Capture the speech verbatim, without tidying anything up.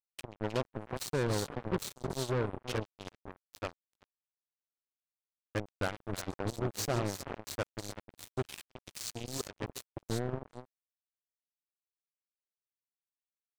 So, and that was the only sound that was which see against the wall.